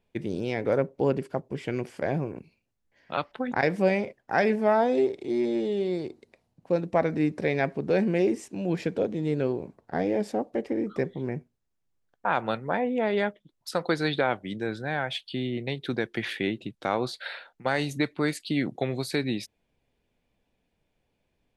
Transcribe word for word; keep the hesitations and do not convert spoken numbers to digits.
Sim, agora, porra, de ficar puxando ferro, mano. Ah, pô. Aí vai, aí vai e quando para de treinar por dois meses, murcha todinho de novo. Aí é só perda de tempo mesmo. Ah, mano, mas aí é- são coisas da vida, né? Acho que nem tudo é perfeito e tal. Mas depois que, como você disse,